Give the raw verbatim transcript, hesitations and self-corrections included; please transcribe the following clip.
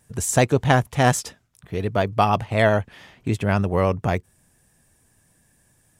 The psychopath test, created by Bob Hare, used around the world by